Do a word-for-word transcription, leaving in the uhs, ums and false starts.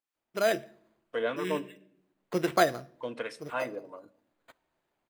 Contra él. Peleando mm, con... Contra Spider-Man. Contra Spider-Man.